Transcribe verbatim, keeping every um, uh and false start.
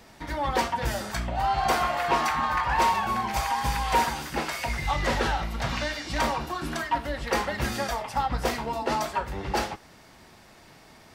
What are you doing out there? On behalf of the Commanding General, first Marine Division, Major General Thomas E. Wallhauser.